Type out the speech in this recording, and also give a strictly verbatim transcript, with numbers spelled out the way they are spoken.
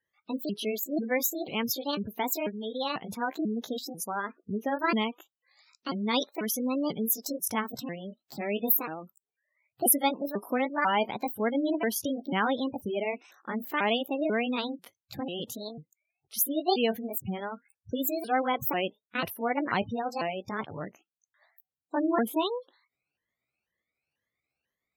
and features University of Amsterdam Professor of Media and Telecommunications Law, Nico van Eck, and Knight First Amendment Institute staff attorney, Carrie DeSalle. This event was recorded live at the Fordham University McNally Amphitheater on Friday, February ninth, twenty eighteen. To see a video from this panel, please visit our website at fordham I P L J dot org. One more thing.